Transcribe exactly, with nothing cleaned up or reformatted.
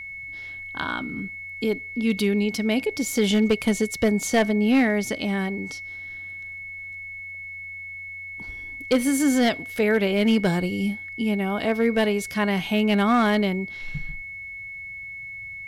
um, it you do need to make a decision because it's been seven years and this isn't fair to anybody. You know, everybody's kind of hanging on, and